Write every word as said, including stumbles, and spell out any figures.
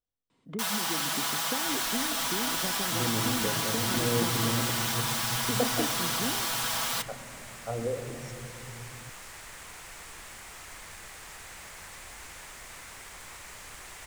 des inégalités sociales ou des interventions. C'est la conclusion.